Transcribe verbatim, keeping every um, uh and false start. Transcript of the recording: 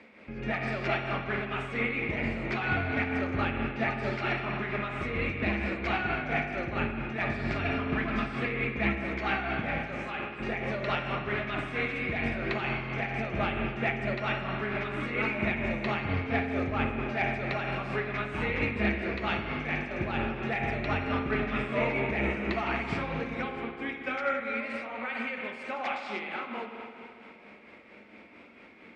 Back to life, I'm bringing my city back to life, back to life, back to life, I'm bringing my city back to life, back to life, back to life, I'm bringing my city back to life, back to life, back to life, I'm bringing my city back to life, back to life, back to life, I'm bringing my city back to life, back to life, back to life, I'm bringing my city back to life, back to life, back to life, I'm bringing my city back to life. Controlling y'all from three thirty, this song right here gon' start shit. I'm a